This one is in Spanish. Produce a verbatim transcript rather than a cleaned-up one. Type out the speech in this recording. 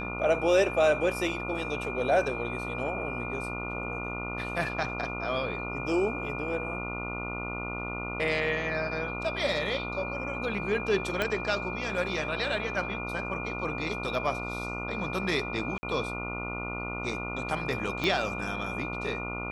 Para poder, para poder seguir comiendo chocolate, porque si no, me quedo sin chocolate. ¿Y tú? ¿Y tú, hermano? Eh, también, ¿eh? Comer con el cubierto de chocolate en cada comida lo haría. En realidad lo haría también, ¿sabes por qué? Porque esto, capaz, hay un montón de, de gustos que no están desbloqueados nada más, ¿viste?